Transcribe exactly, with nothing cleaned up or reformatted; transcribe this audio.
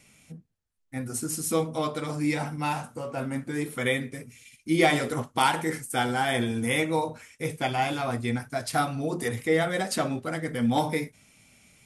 Entonces esos son otros días más totalmente diferentes. Y hay otros parques, está la del Lego, está la de la ballena, está Chamú. Tienes que ir a ver a Chamú para que te mojes.